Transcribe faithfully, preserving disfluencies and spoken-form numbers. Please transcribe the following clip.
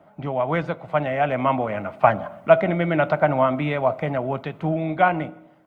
ndio waweze kufanya yale mambo yanafanya. Lakini mimi nataka niwaambie Wakenya wote tuungane